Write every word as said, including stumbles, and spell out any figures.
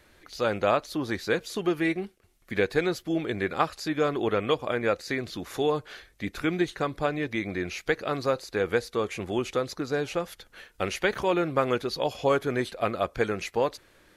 sein dazu, sich selbst zu bewegen, wie der Tennisboom in den achtzigern oder noch ein Jahrzehnt zuvor die Trimm-dich-Kampagne gegen den Speckansatz der westdeutschen Wohlstandsgesellschaft? An Speckrollen mangelt es auch heute nicht an Appellen Sport.